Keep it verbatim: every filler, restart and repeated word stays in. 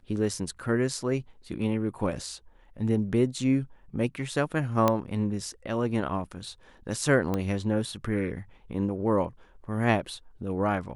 He listens courteously to any requests, and then bids you make yourself at home in this elegant office that certainly has no superior in the world, perhaps no rival.